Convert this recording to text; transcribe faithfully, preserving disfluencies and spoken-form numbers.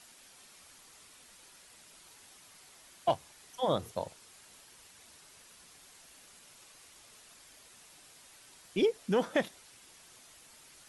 あ、そうなんですか？えどうやって？